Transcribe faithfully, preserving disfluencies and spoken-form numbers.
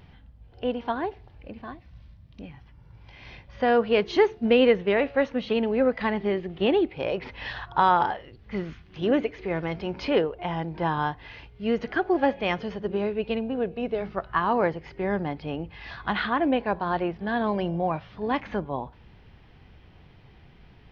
eighty-five, eighty-five, yes. So he had just made his very first machine, and we were kind of his guinea pigs, because uh, he was experimenting too, and uh, used a couple of us dancers at the very beginning. We would be there for hours experimenting on how to make our bodies not only more flexible,